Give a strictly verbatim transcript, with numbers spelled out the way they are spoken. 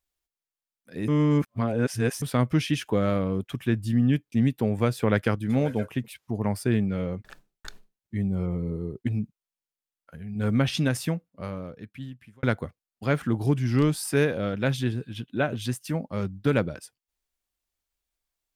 Et Heu, ouais, c'est c'est un peu chiche, quoi, heu, toutes les dix minutes, limite, on va sur la carte du monde, on clique pour lancer une, heu, une, heu, une une machination, heu et puis puis voilà, quoi. Bref, le gros du jeu, c'est, heu, la gé g la gestion, heu, de la base.